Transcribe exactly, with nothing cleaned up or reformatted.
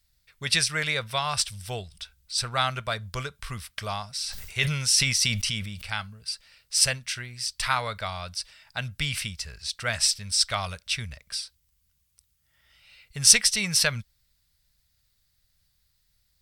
which is really a vast vault surrounded by bulletproof glass, hidden C C T V cameras, sentries, tower guards, and beefeaters dressed in scarlet tunics. In sixteen seventy,